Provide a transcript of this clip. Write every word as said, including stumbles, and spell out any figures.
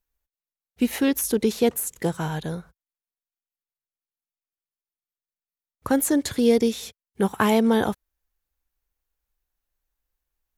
Wie fühlst du dich jetzt gerade? Konzentriere dich noch einmal auf